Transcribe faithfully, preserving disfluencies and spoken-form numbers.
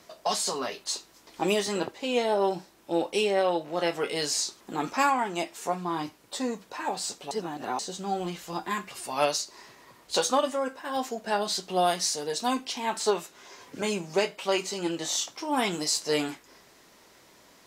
oscillate. I'm using the P L or E L, whatever it is, and I'm powering it from my two power supplies. This is normally for amplifiers, so it's not a very powerful power supply, so there's no chance of me red plating and destroying this thing.